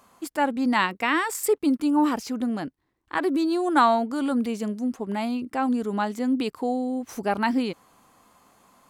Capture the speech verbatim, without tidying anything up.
Mister बिनआ गासै पेन्टिंआव हारसिउदोंमोन आरो बिनि उनाव गोलोमदैजों बुंफबनाय गावनि रुमालजों बेखौ फुगारना होयो।